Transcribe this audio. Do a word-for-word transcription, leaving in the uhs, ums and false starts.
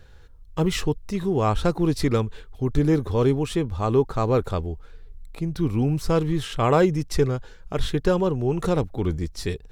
আমি সত্যিই খুব আশা করেছিলাম হোটেলের ঘরে বসে ভালো খাবার খাবো, কিন্তু রুম সার্ভিস সাড়াই দিচ্ছে না আর সেটা আমার মন খারাপ করে দিচ্ছে।